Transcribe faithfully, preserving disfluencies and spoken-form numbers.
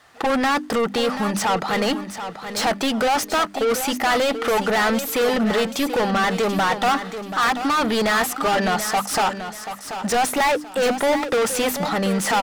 पूर्ण त्रुटि हुन्छ भने क्षतिग्रस्त कोशिकाले प्रोग्राम सेल मृत्युको माध्यमबाट आत्मविनाश गर्न सक्छ, जसलाई एपोप्टोसिस भनिन्छ।